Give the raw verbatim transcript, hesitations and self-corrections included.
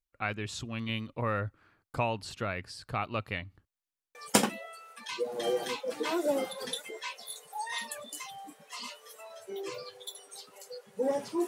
either swinging or called strikes. Caught looking.